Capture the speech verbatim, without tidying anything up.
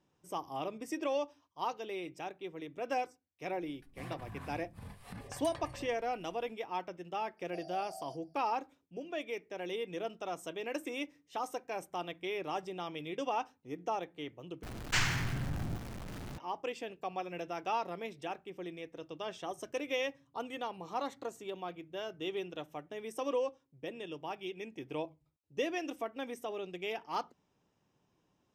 ಆರಂಭಿಸಿದ್ರು ಆಗಲೇ ಜಾರಕಿಹೊಳಿ ಬ್ರದರ್ಸ್ ಕೆರಳಿ ಕೆಂಡವಾಗಿದ್ದಾರೆ. ಸ್ವಪಕ್ಷೀಯರ ನವರಂಗಿ ಆಟದಿಂದ ಕೆರಳಿದ ಸಾಹುಕಾರ್ ಮುಂಬೈಗೆ ತೆರಳಿ ನಿರಂತರ ಸಭೆ ನಡೆಸಿ ಶಾಸಕ ಸ್ಥಾನಕ್ಕೆ ರಾಜೀನಾಮೆ ನೀಡುವ ನಿರ್ಧಾರಕ್ಕೆ ಬಂದು ಬಿಟ್ಟರು. ಆಪರೇಷನ್ ಕಮಲ ನಡೆದಾಗ ರಮೇಶ್ ಜಾರಕಿಹೊಳಿ ನೇತೃತ್ವದ ಶಾಸಕರಿಗೆ ಅಂದಿನ ಮಹಾರಾಷ್ಟ್ರ ಸಿಎಂ ಆಗಿದ್ದ ದೇವೇಂದ್ರ ಫಡ್ನವೀಸ್ ಅವರು ಬೆನ್ನೆಲುಬಾಗಿ ನಿಂತಿದ್ರು. ದೇವೇಂದ್ರ ಫಡ್ನವೀಸ್ ಅವರೊಂದಿಗೆ ಆತ್